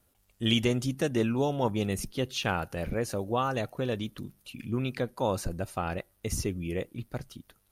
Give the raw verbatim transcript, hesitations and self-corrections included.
L'identità dell'uomo viene schiacciata e resa uguale a quella di tutti, l'unica cosa da fare è seguire il partito.